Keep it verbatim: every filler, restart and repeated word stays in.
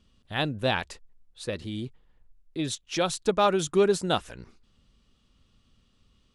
"And that," said he, "is just about as good as nothing."